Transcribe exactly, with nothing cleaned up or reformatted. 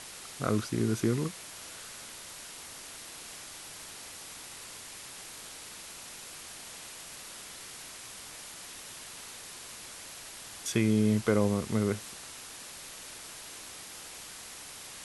algo así decirlo. Sí, pero me, me-